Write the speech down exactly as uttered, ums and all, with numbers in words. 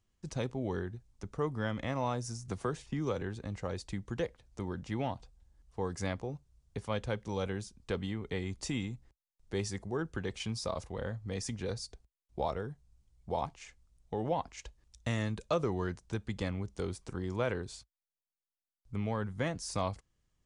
To type a word, the program analyzes the first few letters and tries to predict the words you want. For example, if I type the letters W A T, basic word prediction software may suggest water, watch, or watched, and other words that begin with those three letters. The more advanced software